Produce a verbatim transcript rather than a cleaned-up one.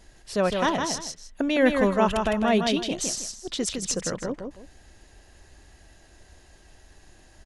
So it, so it has. has. A miracle, a miracle wrought, wrought by, by my genius, genius which is which considerable. considerable.